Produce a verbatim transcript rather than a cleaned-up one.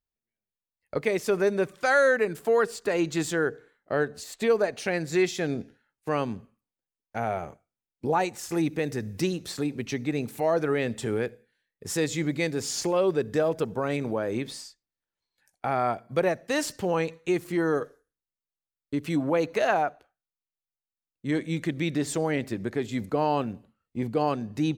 Okay, so then the third and fourth stages are, are still that transition from uh, light sleep into deep sleep, but you're getting farther into it. It says you begin to slow the delta brain waves. Uh, but at this point, if you're if you wake up, you you could be disoriented because you've gone you've gone deep